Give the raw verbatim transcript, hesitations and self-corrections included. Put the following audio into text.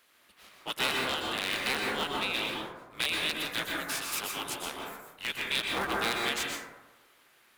Well, that is everyone may, may make a difference in someone's life. You can be a part of that mission.